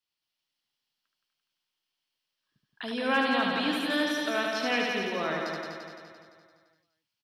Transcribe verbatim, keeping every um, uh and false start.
Are you running a business or a charity ward?